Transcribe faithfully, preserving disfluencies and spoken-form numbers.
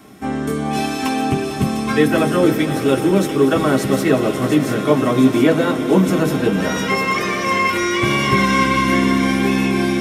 Des de les nou i fins les dues, programa especial dels matins de Com Ràdio, diada onze de setembre.